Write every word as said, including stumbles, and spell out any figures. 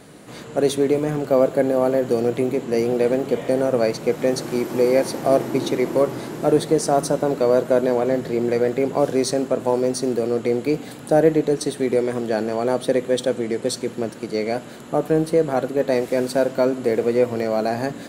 और इस वीडियो में हम कवर करने वाले हैं दोनों टीम के प्लेइंग इलेवन, कैप्टन और वाइस कैप्टन, की प्लेयर्स और पिच रिपोर्ट। और उसके साथ साथ हम कवर करने वाले हैं ड्रीम इलेवन टीम और रिसेंट परफॉर्मेंस इन दोनों टीम की। सारे डिटेल्स इस वीडियो में हम जानने वाले हैं। आपसे रिक्वेस्ट आप वीडियो को स्किप मत कीजिएगा। और फ्रेंड्स, ये भारत के टाइम के अनुसार कल डेढ़ बजे होने वाला है।